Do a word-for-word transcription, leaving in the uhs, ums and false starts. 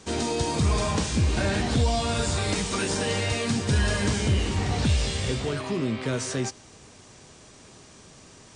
È quasi presente. E qualcuno incassa i